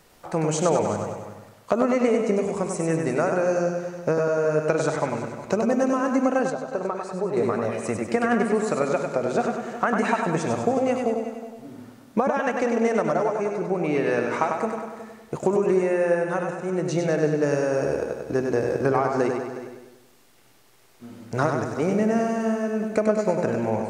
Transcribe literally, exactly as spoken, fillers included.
قلت شنو هو؟ قالوا لي لي انت ماخذ خمسين ألف دينار أه أه ترجعهم. قلت لهم انا ما عندي ما نرجع. قلت لهم ما حسبوا لي معناها حسابي كان عندي فلوس رجعت رجعت عندي حق باش ناخذ ناخذ. مرة انا كان من هنا مروح يطلبوني الحاكم يقولوا لي نهار الاثنين تجينا لل لل للعدلية. نهار الاثنين انا كملت لونترينمون